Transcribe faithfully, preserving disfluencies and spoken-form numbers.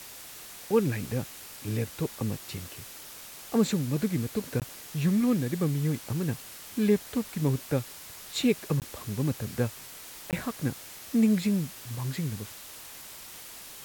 ꯑꯣꯟꯂꯥꯏꯟꯗ ꯂꯦꯞꯇꯣꯞ ꯑꯃ ꯆꯦꯟꯈꯤ, ꯑꯃꯁꯨꯡ ꯃꯗꯨꯒꯤ ꯃꯇꯨꯡꯗ ꯌꯨꯝꯂꯣꯟꯅꯔꯤꯕ ꯃꯤꯑꯣꯏ ꯑꯃꯅ ꯂꯦꯞꯇꯣꯞꯀꯤ ꯃꯍꯨꯠꯇ ꯆꯦꯛ ꯑꯃ ꯐꯪꯕ ꯃꯇꯝꯗ ꯑꯩꯍꯥꯛꯅ ꯅꯤꯡꯖꯤꯡ ꯃꯥꯡꯖꯤꯡꯅꯕ ꯐꯥꯎꯈꯤ ꯫